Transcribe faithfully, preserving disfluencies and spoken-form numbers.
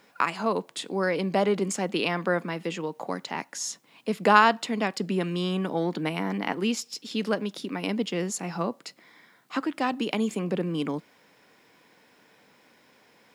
I hoped, were embedded inside the amber of my visual cortex. If God turned out to be a mean old man, at least he'd let me keep my images, I hoped. How could God be anything but a mean old